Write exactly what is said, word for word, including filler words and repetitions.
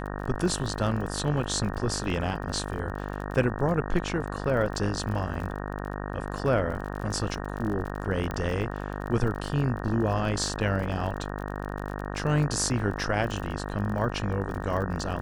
but this was done with so much simplicity and atmosphere that it brought a picture of Clara to his mind, of Clara on such a cool gray day, with her keen blue eyes staring out, trying to see her tragedies come marching over the gardens out